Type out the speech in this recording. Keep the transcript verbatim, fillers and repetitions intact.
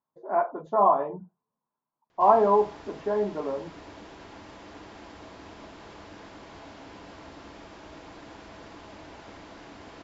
At the time, Eyulf the Chamberlain